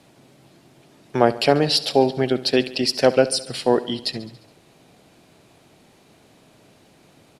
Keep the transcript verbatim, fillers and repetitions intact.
My chemist told me to take these tablets before eating.